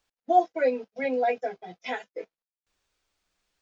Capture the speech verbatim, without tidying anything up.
Both ring, ring lights are fantastic.